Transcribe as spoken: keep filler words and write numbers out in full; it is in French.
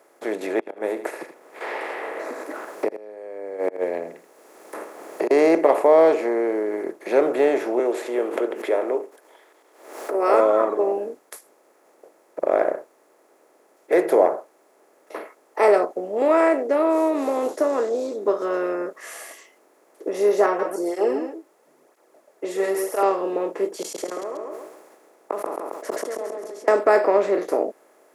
je dirais jamais X. Euh, et parfois, je, j'aime bien jouer aussi un peu de piano. Wow. Euh, ouais. Et toi? Alors, moi, dans mon temps libre, euh, je jardine, je sors mon petit chien. Enfin, sortir mon petit chien pas quand j'ai le temps.